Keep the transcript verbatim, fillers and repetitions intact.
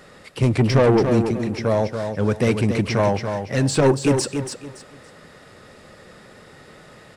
can control what we can control and what they can control. And so it's, it's